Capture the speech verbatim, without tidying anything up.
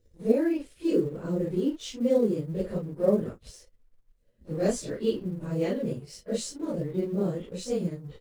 Very few out of each million become grown-ups. The rest are eaten by enemies or smothered in mud or sand.